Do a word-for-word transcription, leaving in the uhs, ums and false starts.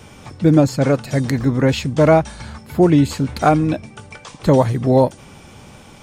بمسرت حق قبر شبرا فولي سلطان توهيبو